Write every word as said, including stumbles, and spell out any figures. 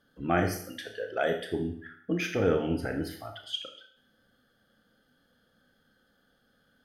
meist unter der Leitung und Steuerung seines Vaters statt.